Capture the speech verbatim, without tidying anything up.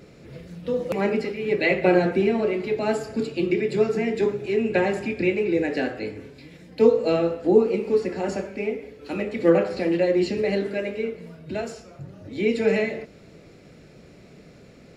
तो मान के चलिए ये बैग बनाती हैं और इनके पास कुछ इंडिविजुअल्स हैं जो इन बैग्स की ट्रेनिंग लेना चाहते हैं, तो वो इनको सिखा सकते हैं। हम इनकी प्रोडक्ट स्टैंडर्डाइजेशन में हेल्प करेंगे, प्लस ये जो है